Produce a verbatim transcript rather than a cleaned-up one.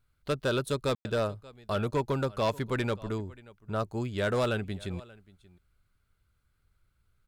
తెల్లచొక్కా మీద అనుకోకుండా కాఫీ పడినప్పుడు నాకు ఏడవాలనిపించింది.